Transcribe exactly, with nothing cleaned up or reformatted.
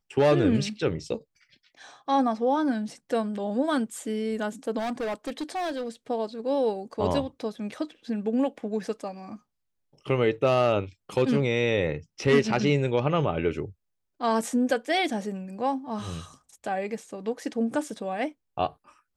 좋아하는 음. 음식점 있어? 아, 나 좋아하는 음식점 너무 많지. 나 진짜 너한테 맛집 추천해주고 싶어가지고, 그 어. 어제부터 지금 켜, 지금 목록 보고 있었잖아. 그러면 일단 그 응, 중에 응, 제일 응, 자신 응. 있는 거 하나만 알려줘. 아, 진짜 제일 자신 있는 거? 아, 응. 진짜 알겠어. 너 혹시 돈까스 좋아해? 아,